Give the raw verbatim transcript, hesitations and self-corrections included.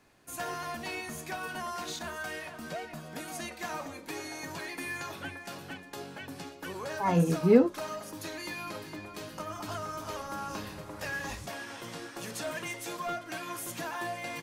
Sun is gonna shine. Music I will be with you. Aí, viu?